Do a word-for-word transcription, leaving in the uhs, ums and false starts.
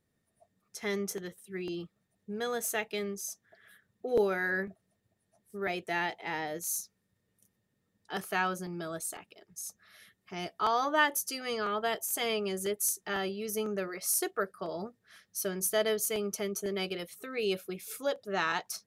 ten to the three milliseconds, or write that as a thousand milliseconds. Okay, all that's doing, all that's saying is it's uh, using the reciprocal. So instead of saying ten to the negative three, if we flip that